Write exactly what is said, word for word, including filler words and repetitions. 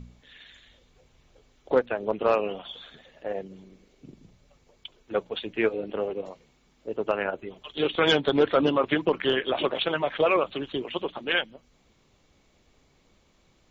cuesta encontrar eh, lo positivo dentro de lo esto tan negativo. Yo extraño entender también, Martín, porque las ocasiones más claras las tuvisteis vosotros también, ¿no?